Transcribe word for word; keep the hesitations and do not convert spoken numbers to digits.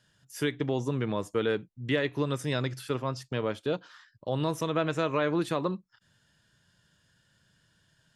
Sürekli bozduğum bir mouse. Böyle bir ay kullanırsın yanındaki tuşları falan çıkmaya başlıyor. Ondan sonra ben mesela Rival'ı çaldım.